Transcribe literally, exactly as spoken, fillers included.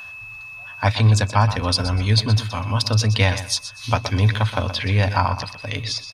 I think the party was an amusement for most of the guests, but Milka felt really out of place.